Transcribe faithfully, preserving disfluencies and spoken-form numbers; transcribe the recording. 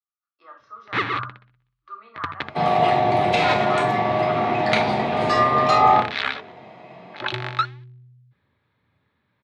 I el seu germà domina ara...